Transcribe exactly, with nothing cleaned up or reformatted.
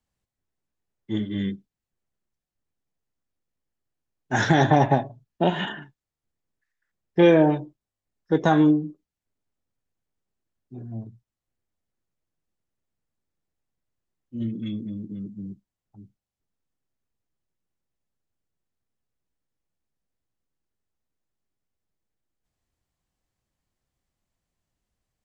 อืมอืมคือคือทำอืมอืมอืมอืมอืมอืม